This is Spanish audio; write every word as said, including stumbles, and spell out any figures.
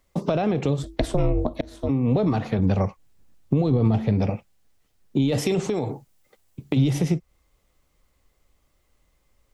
parámetros es un, es un buen margen de error, muy buen margen de error. Y así nos fuimos. Y ese